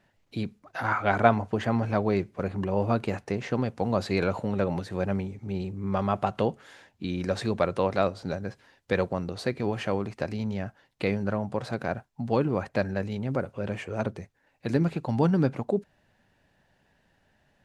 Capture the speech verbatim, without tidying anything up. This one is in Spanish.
y agarramos, pushamos la wave. Por ejemplo, vos vaqueaste, yo me pongo a seguir a la jungla como si fuera mi, mi mamá pató y lo sigo para todos lados, ¿entendés? Pero cuando sé que vos ya volviste a línea, que hay un dragón por sacar, vuelvo a estar en la línea para poder ayudarte. El tema es que con vos no me preocupa.